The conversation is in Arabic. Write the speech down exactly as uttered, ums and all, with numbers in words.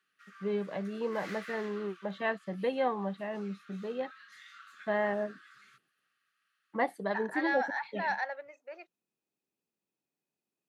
بيبقى ليه م مثلًا مشاعر سلبية ومشاعر مش سلبية، ف بس بقى لأ بنسيب أنا الموضوع إحنا أنا بالنسبة لي